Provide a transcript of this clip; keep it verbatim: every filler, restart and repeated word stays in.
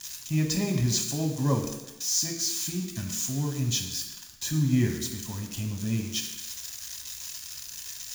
He attained his full growth, six feet and four inches, two years before he came of age.